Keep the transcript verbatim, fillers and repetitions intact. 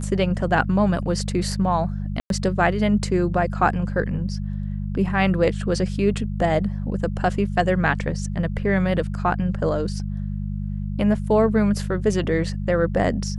sitting till that moment was too small, and was divided in two by cotton curtains, behind which was a huge bed with a puffy feather mattress and a pyramid of cotton pillows. In the four rooms for visitors there were beds,